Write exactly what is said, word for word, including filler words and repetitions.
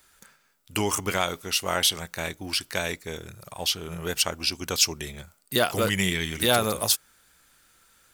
door gebruikers, waar ze naar kijken, hoe ze kijken, als ze een website bezoeken, dat soort dingen. Ja, combineren jullie? Ja, dat, als